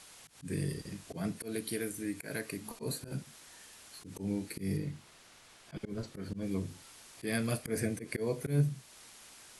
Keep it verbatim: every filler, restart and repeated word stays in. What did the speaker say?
de cuánto le quieres dedicar a qué cosa. Supongo que algunas personas lo tienen más presente que otras,